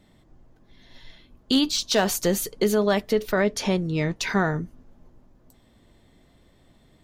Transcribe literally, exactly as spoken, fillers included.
Each justice is elected for a ten-year term.